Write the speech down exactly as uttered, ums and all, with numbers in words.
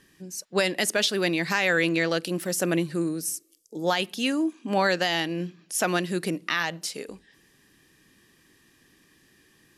When, especially when you're hiring, you're looking for somebody who's like you more than someone who can add to.